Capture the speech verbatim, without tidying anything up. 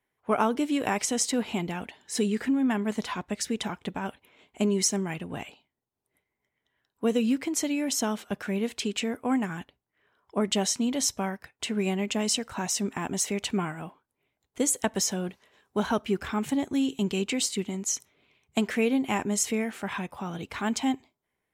where I'll give you access to a handout so you can remember the topics we talked about and use them right away. Whether you consider yourself a creative teacher or not, or just need a spark to re-energize your classroom atmosphere tomorrow, this episode will help you confidently engage your students and create an atmosphere for high-quality content,